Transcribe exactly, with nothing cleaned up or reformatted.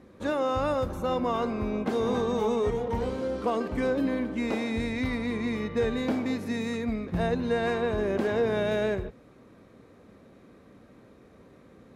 Zamandır kalk gönül gidelim bizim ellere.